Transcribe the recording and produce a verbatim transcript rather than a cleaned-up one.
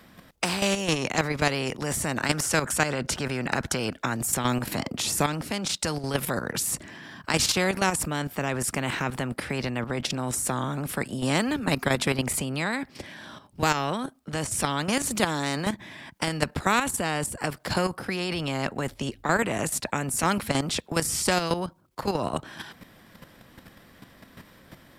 Hey, everybody. Listen, I'm so excited to give you an update on Songfinch. Songfinch delivers. I shared last month that I was going to have them create an original song for Ian, my graduating senior. Well, the song is done, and the process of co-creating it with the artist on Songfinch was so cool.